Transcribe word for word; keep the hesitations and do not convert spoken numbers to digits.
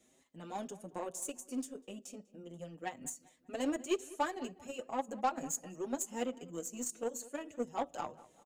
an amount of about sixteen to eighteen million rands. Malema did finally pay off the balance, and rumors had it it was his close friend who helped out.